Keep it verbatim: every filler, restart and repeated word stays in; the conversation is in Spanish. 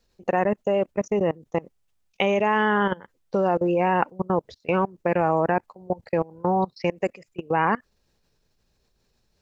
entrar este presidente era todavía una opción, pero ahora como que uno siente que si va,